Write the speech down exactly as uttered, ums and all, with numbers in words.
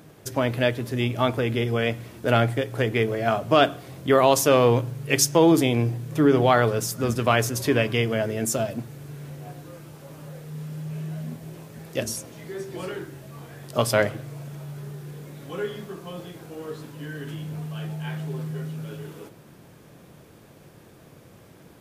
point connected to the Enclave gateway, then Enclave gateway out. But you're also exposing through the wireless those devices to that gateway on the inside. Yes? What are, oh, sorry. What are you proposing for security, like actual encryption measures?